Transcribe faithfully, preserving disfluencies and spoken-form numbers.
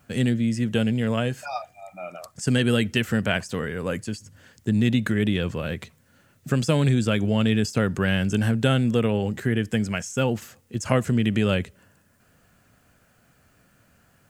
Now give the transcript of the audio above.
interviews you've done in your life? No, no, no, no. So maybe like different backstory or like just the nitty gritty of like, from someone who's like wanting to start brands and have done little creative things myself, it's hard for me to be like,